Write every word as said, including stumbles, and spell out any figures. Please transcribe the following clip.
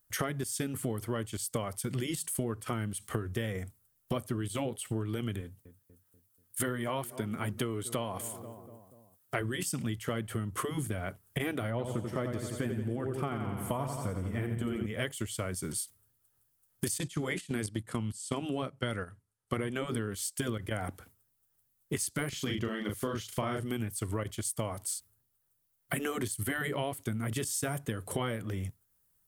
tried to send forth righteous thoughts at least four times per day, but the results were limited. Very often I dozed off. I recently tried to improve that, and I also tried to spend more time on fast study and doing the exercises. The situation has become somewhat better, but I know there is still a gap, especially during the first five minutes of righteous thoughts. I noticed very often I just sat there quietly,